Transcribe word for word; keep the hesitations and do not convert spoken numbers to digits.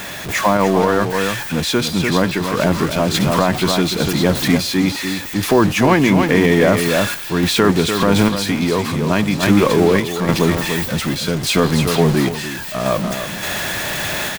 a trial lawyer, and assistant director for advertising practices at the F T C before joining A A F, where he served as president and C E O from ninety-two to oh eight, currently, as we said, serving for the um,